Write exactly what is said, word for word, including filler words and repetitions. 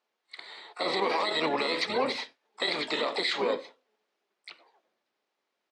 Ad ruḥeɣ ad nwelleɣ i tmurt ad beddleɣ taswat.